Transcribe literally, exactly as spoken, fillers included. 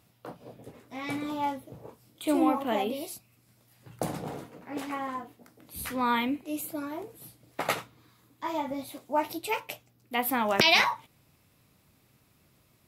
And I have two, two more, more putties. putties. I have slime. These slimes. I have this wacky trick. That's not a wacky. I know.